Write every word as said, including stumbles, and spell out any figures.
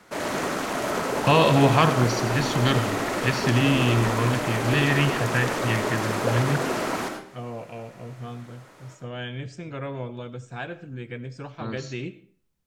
اه هو حر بس تحسه مرهق، تحس ليه بقول لك ايه، ليه ريحة تانية كده فاهمني. اه اه اه فهمتك، بس هو يعني نفسي نجربها والله، بس عارف اللي كان نفسي اروحها بجد بس ايه؟